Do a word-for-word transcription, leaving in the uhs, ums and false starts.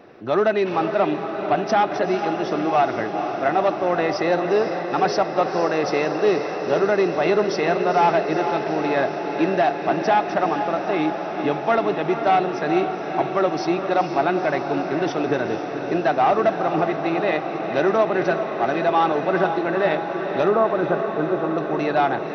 கருடனின் மந்திரம் பஞ்சாட்சரி என்று சொல்லுவார்கள். பிரணவத்தோடே சேர்ந்து நமசப்தத்தோடே சேர்ந்து கருடனின் பெயரும் சேர்ந்ததாக இருக்கக்கூடிய இந்த பஞ்சாட்சர மந்திரத்தை எவ்வளவு ஜபித்தாலும் சரி அவ்வளவு சீக்கிரம் பலன் கிடைக்கும் என்று சொல்கிறது. இந்த காருட பிரம்ம வித்தியிலே கருடோபனிஷத் பலவிதமான உபனிஷத்துகளிலே கருடோபனிஷத் என்று சொல்லக்கூடியதான